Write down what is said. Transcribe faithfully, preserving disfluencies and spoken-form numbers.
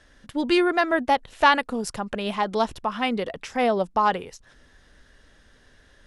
It will be remembered that Fanico's company had left behind it a trail of bodies.